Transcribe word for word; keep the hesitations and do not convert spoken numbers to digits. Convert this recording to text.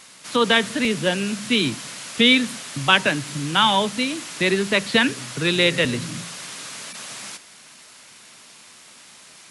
So that's the reason, see, fields, buttons. Now see, there is a section related list.